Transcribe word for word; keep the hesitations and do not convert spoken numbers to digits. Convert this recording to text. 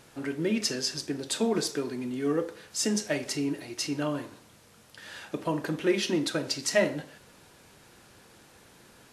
one hundred metres has been the tallest building in Europe since eighteen eighty-nine. Upon completion in twenty ten,